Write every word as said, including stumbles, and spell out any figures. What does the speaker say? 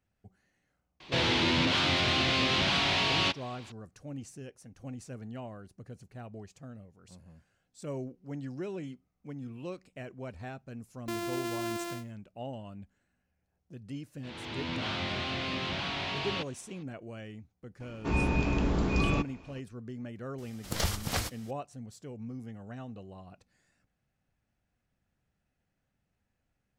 Those drives were of twenty-six and twenty-seven yards because of Cowboys turnovers. Mm-hmm. So when you really when you look at what happened from the goal line stand on, the defense did not. It didn't really seem that way because so many plays were being made early in the game, and Watson was still moving around a lot.